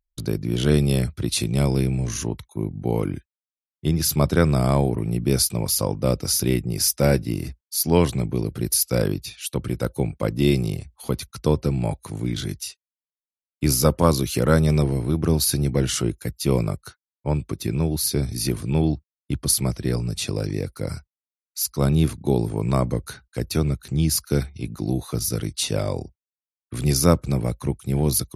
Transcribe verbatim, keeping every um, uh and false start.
Каждое движение причиняло ему жуткую боль. И несмотря на ауру небесного солдата средней стадии, сложно было представить, что при таком падении хоть кто-то мог выжить. Из-за пазухи раненого выбрался небольшой котенок. Он потянулся, зевнул и посмотрел на человека. Склонив голову на бок, котенок низко и глухо зарычал. Внезапно вокруг него закрутилось